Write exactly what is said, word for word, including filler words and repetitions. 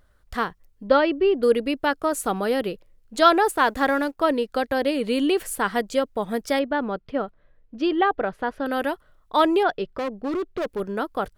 ତଥା ଦୈବୀ ଦୁର୍ବିପାକ ସମୟରେ ଜନସାଧାରଣଙ୍କ ନିକଟରେ ରିଲିଫ୍ ସାହାଯ୍ୟ ପହଞ୍ଚାଇବା ମଧ୍ୟ ଜିଲ୍ଲା ପ୍ରଶାସନର ଅନ୍ୟ ଏକ ଗୁରୁତ୍ୱପୂର୍ଣ୍ଣ କର୍ତ୍ତବ୍ୟ ।